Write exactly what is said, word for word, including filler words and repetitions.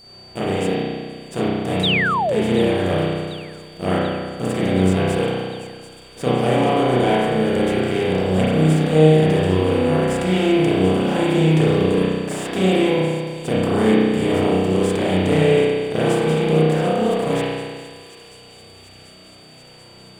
Amazing. So thanks for patiently everyone. Alright, let's get into this episode. So I am on my way back from an adventure here in Lake Louise today. I did a little bit of hard skiing, did a little bit of hiking, did a little bit of skating. It's a great, beautiful blue sky day. And I was thinking about a couple of questions.